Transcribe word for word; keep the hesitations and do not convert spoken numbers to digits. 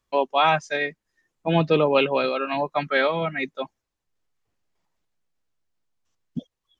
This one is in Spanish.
nuevos pases. ¿Cómo tú lo ves el juego? Los nuevos campeones y todo.